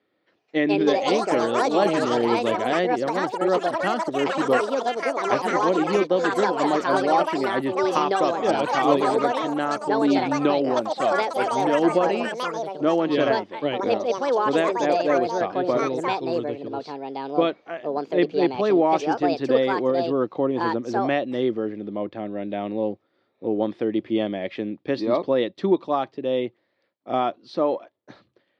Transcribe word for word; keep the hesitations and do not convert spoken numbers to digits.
And And the the anchor, anchor, legendary, legendary, is like, I, I don't want to stir up some controversy, but I think what a heel double dribble. I'm like, I'm watching it, I just popped up. Yeah, like, I cannot believe no one saw it. Like, nobody, no one said anything. Right. They play Washington today. That was tough. But Matt Naver in the Motown Rundown. But they play Washington today, or as we're recording this, it's a matinee version of the Motown Rundown, a little, little one thirty p.m. action. Pistons play at two o'clock today. Uh, so.